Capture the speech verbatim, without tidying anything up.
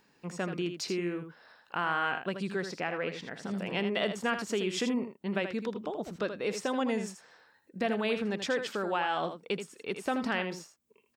somebody to uh, like Eucharistic adoration or something. And it's not to say you shouldn't invite people to both, but if someone has been away from the church for a while, it's it's sometimes